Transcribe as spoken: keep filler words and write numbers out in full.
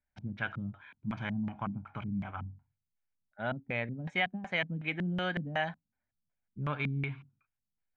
Minta ke tempat saya mau kontraktor ini ya Bang. Oke, terima kasih ya Kak. Saya pergi dulu. Dadah. Yoi.